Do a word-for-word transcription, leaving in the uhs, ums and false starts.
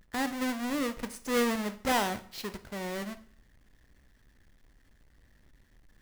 Admiral Wu could steer in the dark, she declared.